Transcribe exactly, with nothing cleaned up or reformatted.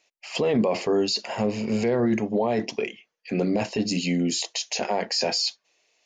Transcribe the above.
Flame buffers have varied widely in the methods used to access.